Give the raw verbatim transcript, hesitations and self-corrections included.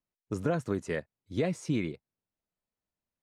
Здравствуйте, я Сири.